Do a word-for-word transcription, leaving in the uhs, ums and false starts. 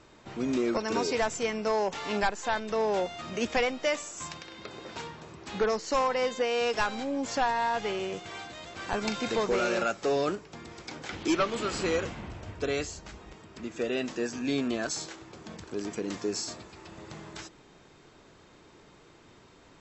Podemos ir haciendo, engarzando diferentes grosores de gamuza, de algún tipo de cola de, de ratón. Y vamos a hacer tres diferentes líneas, tres diferentes